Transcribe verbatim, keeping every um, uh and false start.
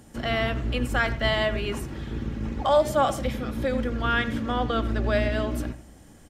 Um, inside there is all sorts of different food and wine from all over the world.